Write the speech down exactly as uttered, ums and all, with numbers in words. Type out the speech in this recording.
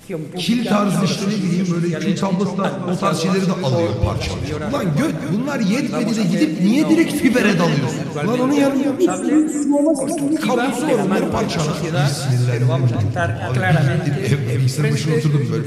Kil tarzı işte ne bileyim böyle kil tablasına o tarz şeyleri de alıyor parçalıyor. Ulan göt bunlar yetmedi de gidip niye direkt fibere dalıyorsun? Ulan onun yanında kablosu var onları parçalar. Sinirlendim. Bilgisayar başına oturdum böyle.